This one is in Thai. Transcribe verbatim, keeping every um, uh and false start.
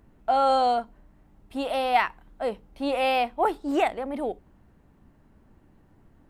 เออ พี เอ อ่ะเอ้ย ที เอ โอ้ยเหี้ยเรียกไม่ถูก